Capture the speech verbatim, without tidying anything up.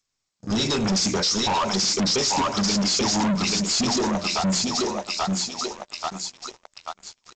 regelmäßiger Sport ist die beste Prävention, Prävention, Prävention, Prävention, Prävention, Prävention.